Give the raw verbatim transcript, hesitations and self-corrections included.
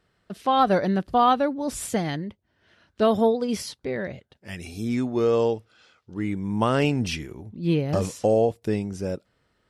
the Father, and the Father will send the Holy Spirit. And he will remind you yes. of all things that